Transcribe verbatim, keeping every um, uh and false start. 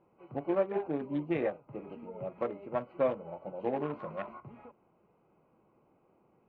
僕がよく ディージェー やってる時にやっぱり一番使うのはこのロールですよね。